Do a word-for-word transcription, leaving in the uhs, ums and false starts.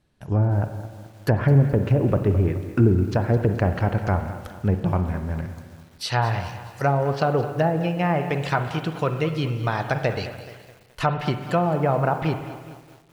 ว่าจะให้มันเป็นแค่อุบัติเหตุหรือจะให้เป็นการฆาตกรรมในตอนนั้นนะใช่เราสรุปได้ง่ายๆเป็นคำที่ทุกคนได้ยินมาตั้งแต่เด็กทำผิดก็ยอมรับผิด